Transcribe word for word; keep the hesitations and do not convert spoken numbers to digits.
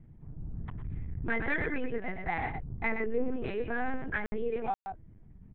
My third reason is that as a new liaison, I needed